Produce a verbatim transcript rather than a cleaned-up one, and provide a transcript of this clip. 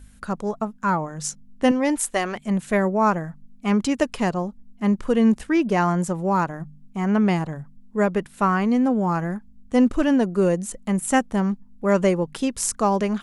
couple of hours. Then rinse them in fair water. Empty the kettle and put in three gallons of water and the madder. Rub it fine in the water, then put in the goods and set them where they will keep scalding